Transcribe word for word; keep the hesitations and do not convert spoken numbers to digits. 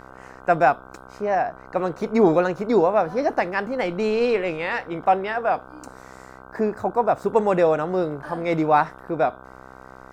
แต่แบบเชี่ยกำลังคิดอยู่กำลังคิดอยู่ว่าแบบเชี่ยจะแต่งงานที่ไหนดีอะไรเงี้ยอย่างตอนเนี้ยแบบคือเขาก็แบบซุปเปอร์โมเดลนะมึงทำไงดีวะคือแบบ